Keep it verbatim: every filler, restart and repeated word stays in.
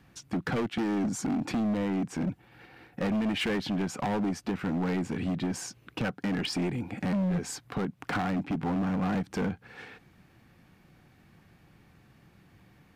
through coaches and teammates and administration, just all these different ways that he just kept interceding and mm. just put kind people in my life to